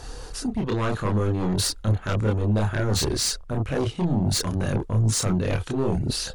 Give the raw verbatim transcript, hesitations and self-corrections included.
Some people like harmoniums and have them in their houses and play hymns on them on Sunday afternoons.